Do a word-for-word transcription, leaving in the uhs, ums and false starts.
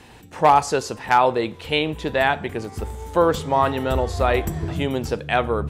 process of how they came to that, because it's the first monumental site humans have ever